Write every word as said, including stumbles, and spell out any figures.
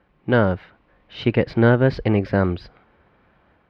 Nerve. She gets nervous in exams.